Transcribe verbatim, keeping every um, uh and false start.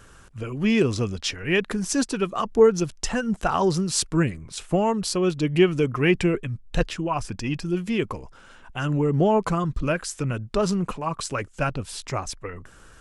The wheels of the chariot consisted of upwards of ten thousand springs, formed so as to give the greater impetuosity to the vehicle, and were more complex than a dozen clocks like that of Strasbourg.